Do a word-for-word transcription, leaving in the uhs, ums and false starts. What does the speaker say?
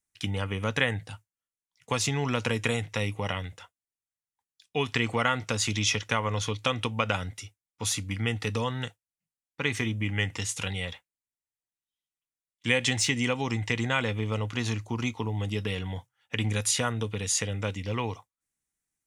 chi ne aveva trenta, quasi nulla tra i trenta e i quaranta. Oltre i quaranta si ricercavano soltanto badanti, possibilmente donne, preferibilmente straniere. Le agenzie di lavoro interinali avevano preso il curriculum di Adelmo, ringraziando per essere andati da loro.